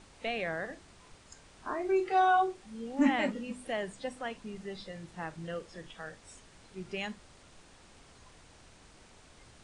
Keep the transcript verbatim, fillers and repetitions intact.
Fair. Hi, Rico. Yeah, and he says, just like musicians have notes or charts, we dance